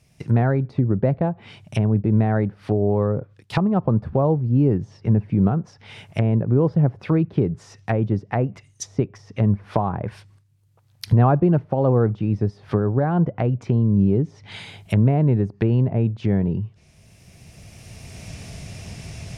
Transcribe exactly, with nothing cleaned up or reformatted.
married to Rebecca, and we've been married for coming up on twelve years in a few months. And we also have three kids, ages eight, six, and five. Now, I've been a follower of Jesus for around eighteen years, and man, it has been a journey.